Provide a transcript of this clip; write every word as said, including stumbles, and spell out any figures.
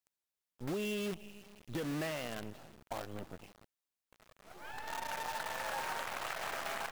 We demand our liberty.